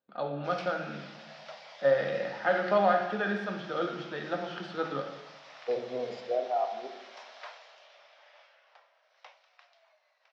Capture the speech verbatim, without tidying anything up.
او مثلا آه، حاجه طلعت كده لسه مش لاقي مش لاقي لها تشخيص لغايه دلوقتي. بالنسبة لنا